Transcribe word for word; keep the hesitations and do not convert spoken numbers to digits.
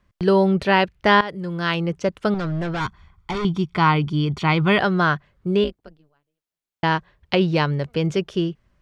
ꯂꯣꯡ ꯗ꯭ꯔꯥꯏꯕꯇ ꯅꯨꯡꯉꯥꯏꯅ ꯆꯠꯄ ꯉꯝꯅꯕ ꯑꯩꯒꯤ ꯀꯥꯔꯒꯤ ꯗ꯭ꯔꯥꯏꯚꯔ ꯑꯃ ꯅꯦꯛꯄꯒꯤ ꯋꯥꯔꯦꯞ ꯑꯗꯨꯗ ꯑꯩ ꯌꯥꯝꯅ ꯄꯦꯟꯖꯈꯤ꯫